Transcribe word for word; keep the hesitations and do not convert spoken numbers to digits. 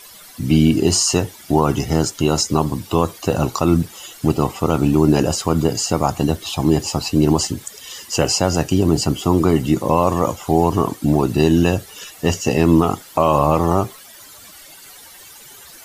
بي اس وجهاز قياس نبضات القلب متوفرة باللون الأسود سبعة آلاف وتسعمائة وتسعة وتسعين جنيه مصري. سعر ساعة ذكية من سامسونج جي ار أربعة موديل اس ام ار